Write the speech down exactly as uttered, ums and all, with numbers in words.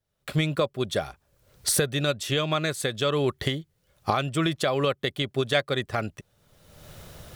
ଲକ୍ଷ୍ମୀଙ୍କ ପୂଜା, ସେଦିନ ଝିଅମାନେ ଶେଯରୁ ଉଠି, ଆଞ୍ଜୁଳି ଚାଉଳ ଟେକି ପୂଜା କରିଥାନ୍ତି ।